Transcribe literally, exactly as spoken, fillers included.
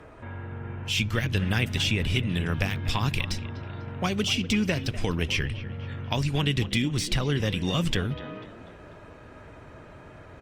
She grabbed a knife that she had hidden in her back pocket. Why would she do that to poor Richard? All he wanted to do was tell her that he loved her.